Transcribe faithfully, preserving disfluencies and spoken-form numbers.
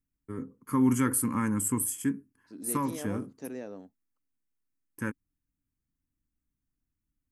Ee, kavuracaksın aynen sos için. Zeytinyağı Salça, mı tereyağı da mı? ter,